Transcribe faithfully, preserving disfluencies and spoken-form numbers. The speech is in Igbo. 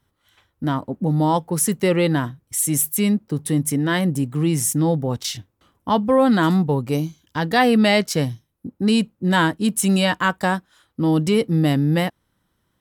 na okpomọkụ sitere na sixteen to twenty-nine degrees n'ụbọchị. Ọ bụrụ na m bụ gị, agaghị m eche na itinye aka n'ụdị mmemme